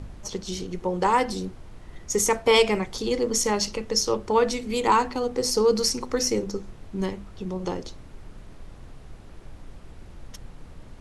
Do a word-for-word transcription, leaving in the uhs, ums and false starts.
de, de bondade, você se apega naquilo e você acha que a pessoa pode virar aquela pessoa dos cinco por cento, né, de bondade.